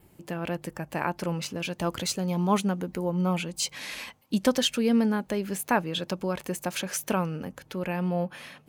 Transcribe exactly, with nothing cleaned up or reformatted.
teoretyka teatru. Myślę, że te określenia można by było mnożyć. I to też czujemy na tej wystawie, że to był artysta wszechstronny, któremu